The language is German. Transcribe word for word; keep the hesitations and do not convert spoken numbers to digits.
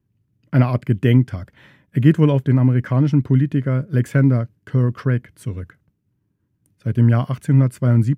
Eine Art Gedenktag. Er geht wohl auf den amerikanischen Politiker Alexander Kerr Craig zurück. Seit dem Jahr achtzehnhundertzweiundsiebzig